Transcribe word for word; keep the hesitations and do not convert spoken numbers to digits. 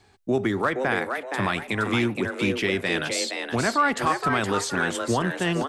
We'll be right back to my interview with D J Vanis. Whenever I talk to my listeners, one thing